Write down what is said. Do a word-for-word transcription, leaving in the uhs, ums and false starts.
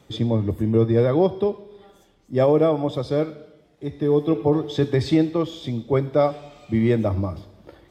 Hicimos los primeros días de agosto y ahora vamos a hacer este otro por setecientas cincuenta viviendas más.